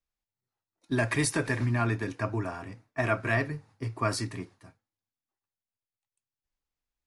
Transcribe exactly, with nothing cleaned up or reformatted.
La cresta terminale del tabulare era breve e quasi dritta.